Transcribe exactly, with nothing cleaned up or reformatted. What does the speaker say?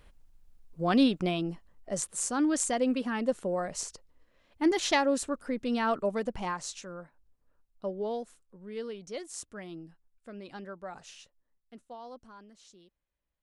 One evening, as the sun was setting behind the forest, and the shadows were creeping out over the pasture, a wolf really did spring from the underbrush and fall upon the sheep.